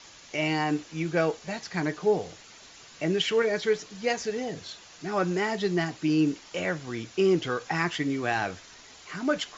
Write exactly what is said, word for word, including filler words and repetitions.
And you go, that's kind of cool. And the short answer is, yes, it is. Now imagine that being every interaction you have. How much